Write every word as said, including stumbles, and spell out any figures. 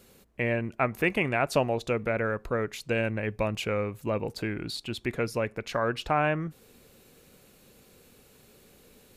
And I'm thinking that's almost a better approach than a bunch of level twos, just because like the charge time